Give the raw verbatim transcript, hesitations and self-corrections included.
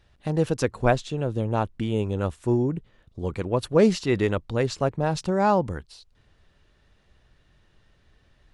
And if it's a question of there not being enough food, look at what's wasted in a place like Master Albert's.